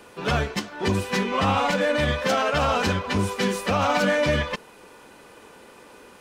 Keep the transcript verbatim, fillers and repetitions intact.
Daj, pusti mlade neka rade, pusti stare neka